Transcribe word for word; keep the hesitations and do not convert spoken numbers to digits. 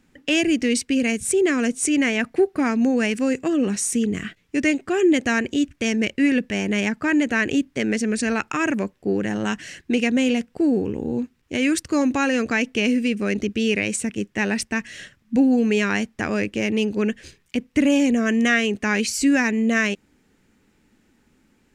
erityispiirre, että sinä olet sinä ja kukaan muu ei voi olla sinä. Joten kannetaan itteemme ylpeänä ja kannetaan itsemme semmoisella arvokkuudella, mikä meille kuuluu. Ja just kun on paljon kaikkea hyvinvointipiireissäkin tällaista buumia, että oikein niin kuin, että treenaa näin tai syö näin.